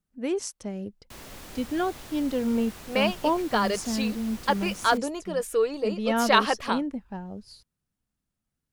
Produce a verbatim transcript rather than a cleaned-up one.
This state did not hinder me from ਮੈਂ ਇੱਕ ਕਾਰਜਸ਼ੀਲ ਅਤੇ ਆਧੁਨਿਕ ਰਸੋਈ ਲਈ ਉਤਸ਼ਾਹਿਤ ਹਾਂ।